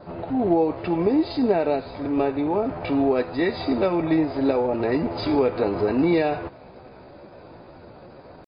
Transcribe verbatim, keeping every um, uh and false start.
Mkuu wa utumishi na rasilimali watu wa Jeshi la Ulinzi la Wananchi wa Tanzania